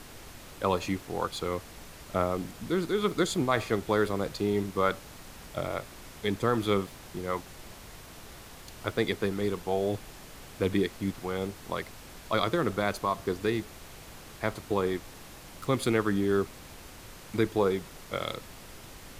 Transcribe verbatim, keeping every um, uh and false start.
L S U for. So um, there's there's a, there's some nice young players on that team, but uh, in terms of, you know, I think if they made a bowl, that'd be a huge win. Like, like they're in a bad spot because they have to play Clemson every year. They play uh,